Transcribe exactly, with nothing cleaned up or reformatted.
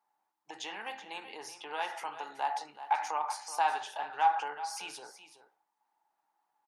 The generic name is derived from the Latin atrox, savage, and raptor, Caesar.